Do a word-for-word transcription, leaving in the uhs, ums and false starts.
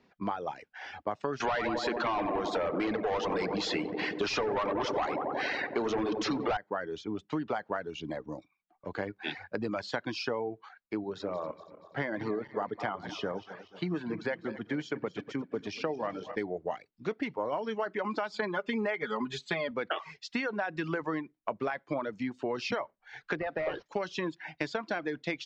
my life. My first writing sitcom was uh, Me and the Boys on A B C. The showrunner was white. It was only two black writers. It was three black writers in that room. Okay. And then my second show, it was uh, Parenthood, Robert Townsend's show. He was an executive producer, but the two, but the showrunners, they were white. Good people. All these white people. I'm not saying nothing negative. I'm just saying, but still not delivering a black point of view for a show. Because they have to ask questions, and sometimes they would take